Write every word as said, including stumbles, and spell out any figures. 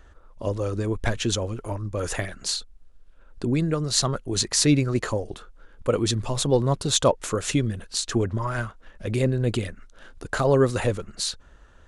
although there were patches of it on both hands. The wind on the summit was exceedingly cold, but it was impossible not to stop for a few minutes to admire, again and again, the colour of the heavens,